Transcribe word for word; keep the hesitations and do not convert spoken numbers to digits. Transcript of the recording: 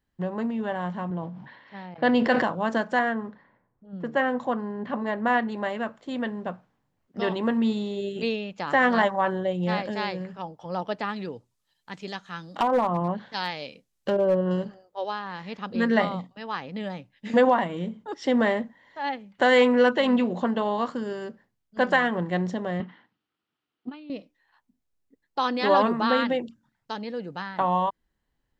ยังไม่มีเวลาทำหรอกใช่ก็นี่ก็กะว่าจะจ้างอืมจะจ้างคนทำงานบ้านดีไหมแบบที่มันแบบก็เดี๋ยวนี้มันมีมีจ้ะจ้างรายวันอะไรใช่เงี้ยเออใช่ของของเราก็จ้างอยู่อาทิตย์ละครั้งอ้าวเหรอใช่เอืมออเพราะว่าให้ทำเองก็นั่นแหละไม่ไหวเหนื่อย ไม่ไหวใช่ไหม ใช่ตัวเองแล้วตัวเองอยู่คอนโดก็คืออืม ก็จ้างเหมือนกันใช่ไหมไม่ตอนเนี้ยเราหรือว่าอยู่บ้านไม่ไม่ตอนนี้เราอยู่บ้านอ๋อ